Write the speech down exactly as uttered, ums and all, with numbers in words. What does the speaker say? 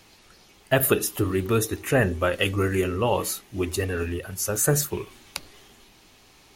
Efforts to reverse the trend by agrarian laws were generally unsuccessful.